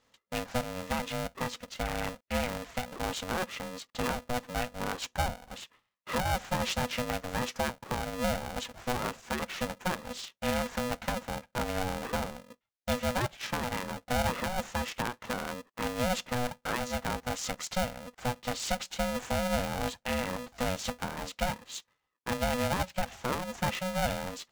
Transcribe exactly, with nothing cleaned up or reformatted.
Even the vegan, pescatarian, vegan, fingers options to help with weight loss goals. Hello Fresh lets you make restaurant-proof meals for a fraction price, and from the comfort of your own home. If you'd like to try it, go to hello fresh dot com and use code I Z Purple sixteen for up to sixteen free meals and three surprise gifts. Remember, let's get firm, fresh meals